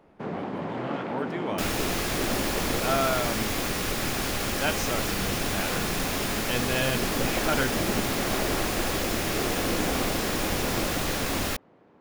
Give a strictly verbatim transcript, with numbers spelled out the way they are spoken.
Or do I? Um, that sucks. It doesn't matter. And then we got our...